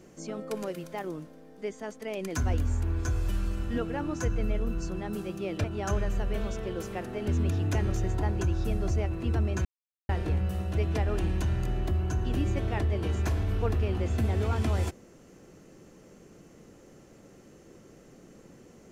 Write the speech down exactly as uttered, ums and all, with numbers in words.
Como evitar un desastre en el país. Logramos detener un tsunami de hielo y ahora sabemos que los carteles mexicanos están dirigiéndose activamente a Australia, declaró Lee. Y dice cárteles, porque el de Sinaloa no es